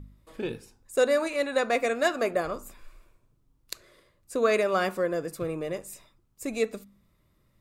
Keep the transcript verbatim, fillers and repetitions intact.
Pissed. So then we ended up back at another McDonald's to wait in line for another twenty minutes to get the